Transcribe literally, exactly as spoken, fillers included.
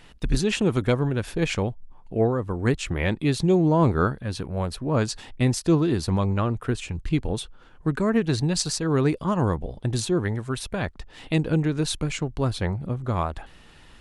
The position of a government official or of a rich man is no longer, as it once was, and still is among non-Christian peoples, regarded as necessarily honorable and deserving of respect, and under the special blessing of God.